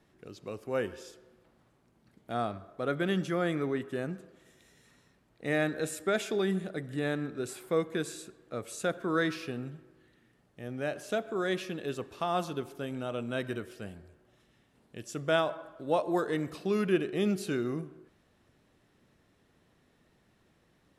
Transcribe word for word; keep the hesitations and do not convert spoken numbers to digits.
It goes both ways. Um, but I've been enjoying the weekend, and especially, again, this focus of separation, and that separation is a positive thing, not a negative thing. It's about what we're included into